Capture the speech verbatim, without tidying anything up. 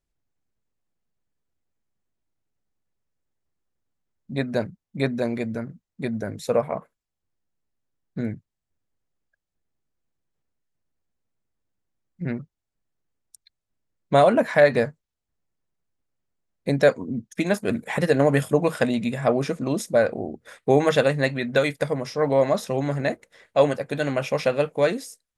جدا جدا جدا جدا بصراحة. مم. مم. ما اقول لك حاجة، انت في ناس بال- حته ان هم بيخرجوا الخليج يحوشوا فلوس بقى- و- وهم شغالين هناك بيبداوا يفتحوا مشروع جوه مصر وهم هناك، اول ما يتاكدوا ان المشروع شغال كويس